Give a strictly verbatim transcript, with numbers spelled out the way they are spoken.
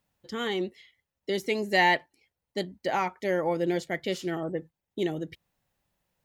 time, there's things that the doctor or the nurse practitioner or the, you know, the